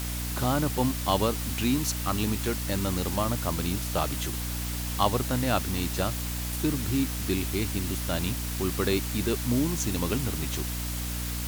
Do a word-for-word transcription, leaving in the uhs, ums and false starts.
ഖാനൊപ്പം അവർ dreams unlimited എന്ന നിർമ്മാണ കമ്പനിയും സ്ഥാപിച്ചു. അവർ തന്നെ അഭിനയിച്ച ഫിർ ഭി ദിൽ ഹേ ഹിന്ദുസ്ഥാനി ഉൾപ്പെടെ ഇത് മൂന്ന് സിനിമകൾ നിർമ്മിച്ചു.